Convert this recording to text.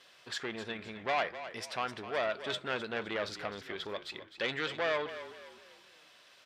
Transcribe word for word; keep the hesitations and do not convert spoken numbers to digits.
the screen you're thinking, right, it's time to work, just know that nobody else is coming for you, it's all up to you. Dangerous world!